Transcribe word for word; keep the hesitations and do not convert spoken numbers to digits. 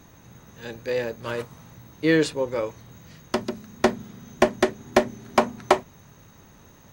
and bad. My ears will go.